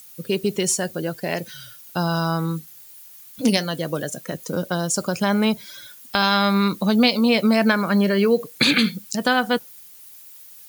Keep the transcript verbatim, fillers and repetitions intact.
építészek, vagy akár um, igen, nagyjából ez a kettő uh, szokott lenni. Um, hogy mi, mi, miért nem annyira jók? Hát alapvetően